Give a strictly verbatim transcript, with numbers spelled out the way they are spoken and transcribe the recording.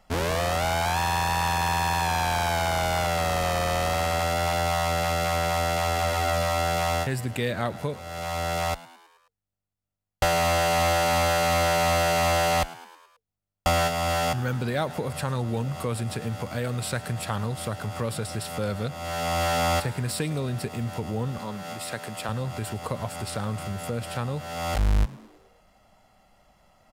Here's the gear output. Remember, the output of channel one goes into input A on the second channel, so I can process this further. Taking a signal into input one on the second channel, this will cut off the sound from the first channel.